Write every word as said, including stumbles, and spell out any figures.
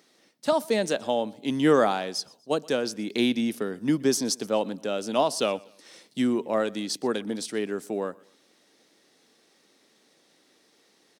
Tell fans at home, in your eyes, what does the A D for New Business Development does? And also, you are the sport administrator for